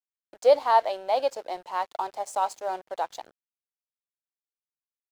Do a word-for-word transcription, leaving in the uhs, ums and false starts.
did have a negative impact on testosterone production.